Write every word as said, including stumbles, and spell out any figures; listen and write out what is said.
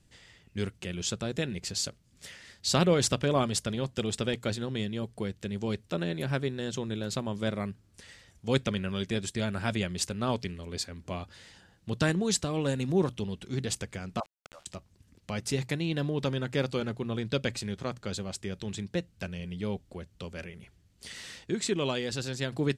nyrkkeilyssä tai tenniksessä. Sadoista pelaamistani otteluista veikkaisin omien joukkueitteni voittaneen ja hävinneen suunnilleen saman verran. Voittaminen oli tietysti aina häviämistä nautinnollisempaa, mutta en muista olleeni murtunut yhdestäkään tappiosta, paitsi ehkä niinä muutamina kertoina, kun olin töpeksinyt ratkaisevasti ja tunsin pettäneen joukkuetoverini. Yksilölajeissa sen sijaan kuvittelin